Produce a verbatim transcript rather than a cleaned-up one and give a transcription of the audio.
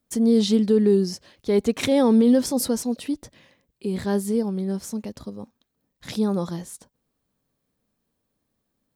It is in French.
enseigné Gilles Deleuze, qui a été créé en mille neuf cent soixante-huit et rasé en mille neuf cent quatre-vingts. Rien n'en reste.